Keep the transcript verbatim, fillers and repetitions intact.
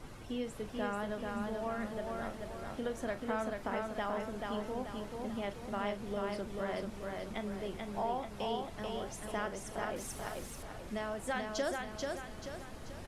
He is the he God, is the of, God of war and of love. He looks at a crowd of five thousand people, people, and he had five loaves of bread, bread and they and all they ate and were satisfied. Now it's not just, just, just